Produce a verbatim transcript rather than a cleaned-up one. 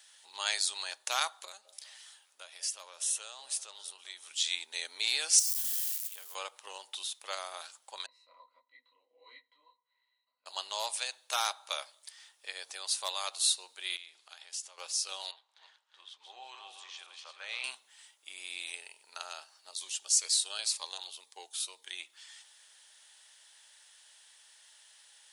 mais uma etapa da restauração. Estamos no livro de Neemias e agora prontos para começar o capítulo oito. É uma nova etapa. É, temos falado sobre a restauração dos muros de Jerusalém e na, nas últimas sessões falamos um pouco sobre